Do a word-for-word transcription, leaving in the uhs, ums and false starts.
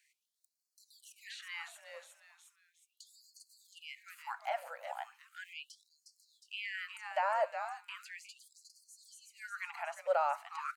for everyone. And that answers to we were going to kind of split off and talk